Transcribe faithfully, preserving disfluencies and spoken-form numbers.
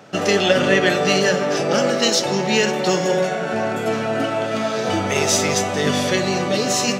Sentir la rebeldía al descubierto. Me hiciste feliz, me hiciste